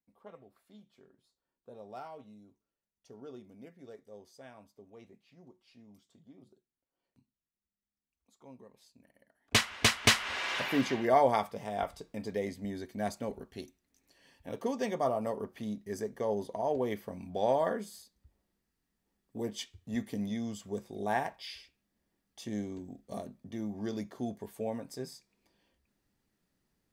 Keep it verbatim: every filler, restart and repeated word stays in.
incredible features that allow you to really manipulate those sounds the way that you would choose to use it. Let's go and grab a snare. A feature we all have to have to, in today's music, and that's note repeat. And the cool thing about our note repeat is it goes all the way from bars, which you can use with latch to uh, do really cool performances.